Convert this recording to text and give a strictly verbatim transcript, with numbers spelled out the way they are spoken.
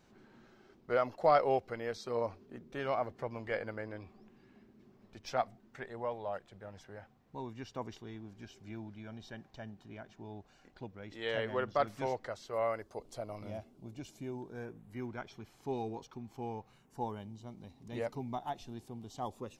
But I'm quite open here, so they don't have a problem getting them in, and they trap pretty well, like, to be honest with you. Well, we've just obviously we've just viewed. You only sent ten to the actual club race. Yeah, it was a bad so forecast, so I only put ten on. Yeah, we've just view, uh, viewed actually four. What's come four four ends, haven't they? They've yep. come back actually from the southwest